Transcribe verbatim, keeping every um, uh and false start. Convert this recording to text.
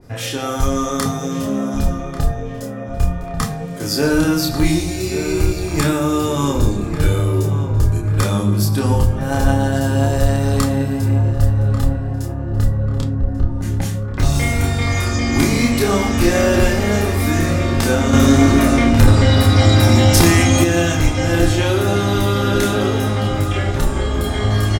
'Cause as we all know, that numbers don't lie. We don't get anything done. We take any measure.